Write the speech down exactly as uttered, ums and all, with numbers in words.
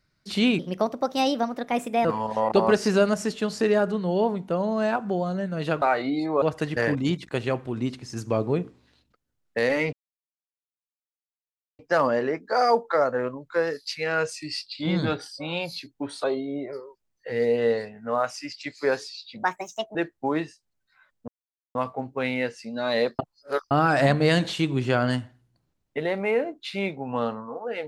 Ti, Me conta um pouquinho aí, vamos trocar essa ideia. eu tô Nossa, precisando assistir um seriado novo, então é a boa, né? Nós já saiu. gosta de É, política, geopolítica, esses bagulho. é, então, é legal, cara. Eu nunca tinha assistido Hum, assim, tipo, saí. É, não assisti, fui assistir Bastante tempo. depois, não acompanhei assim na época. ah, é meio antigo já, né? Ele é meio antigo, mano. Não lembro